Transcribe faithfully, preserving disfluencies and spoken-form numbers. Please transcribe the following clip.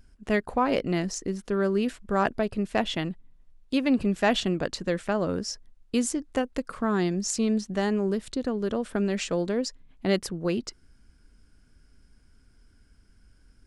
Their quietness is the relief brought by confession, even confession but to their fellows. Is it that the crime seems then lifted a little from their shoulders, and its weight